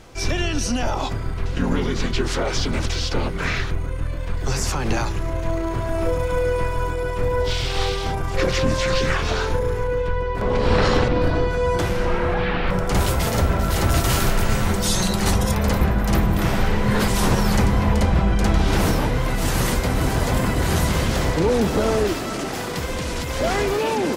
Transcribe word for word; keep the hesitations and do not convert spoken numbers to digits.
It ends now! You really think you're fast enough to stop me? Let's find out. Catch me if you can. Move, Barry! Barry, move!